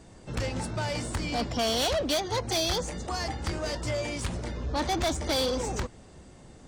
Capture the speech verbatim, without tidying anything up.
Spicy. Okay, get the taste. What do I taste? What is the taste?